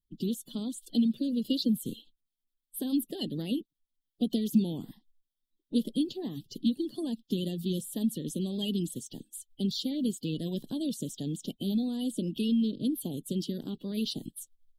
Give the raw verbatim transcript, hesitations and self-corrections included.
reduce costs, and improve efficiency. Sounds good, right? But there's more. With Interact, you can collect data via sensors in the lighting systems and share this data with other systems to analyze and gain new insights into your operations.